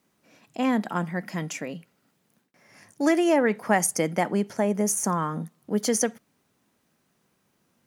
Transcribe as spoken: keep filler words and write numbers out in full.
and on her country. Lydia requested that we play this song, which is a